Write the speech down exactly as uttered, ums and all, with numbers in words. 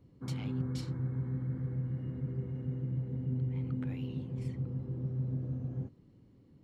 tight and breathe.